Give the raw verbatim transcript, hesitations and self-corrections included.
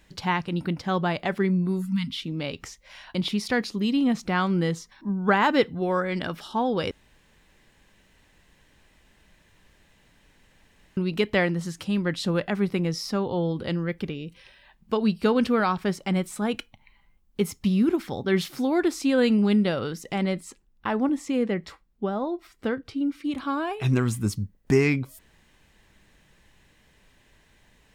attack, and you can tell by every movement she makes. And she starts leading us down this rabbit warren of hallways. When we get there, and this is Cambridge, so everything is so old and rickety. But we go into her office, and it's like, it's beautiful. There's floor-to-ceiling windows, and it's, I want to say they're twelve, thirteen feet high. And there was this big